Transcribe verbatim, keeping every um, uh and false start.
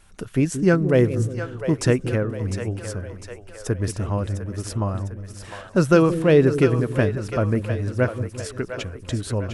that feeds the young raven will take care of me also," said Mister Harding with a smile, as though afraid of giving offence by making his reference to Scripture too solemn.